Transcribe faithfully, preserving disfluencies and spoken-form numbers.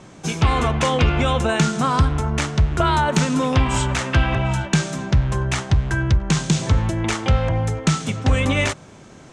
I ono południowe ma barwy mórz i płynie.